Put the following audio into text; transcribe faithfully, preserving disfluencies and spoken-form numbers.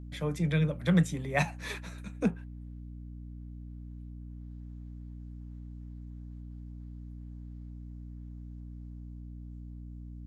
时候竞争怎么这么激烈？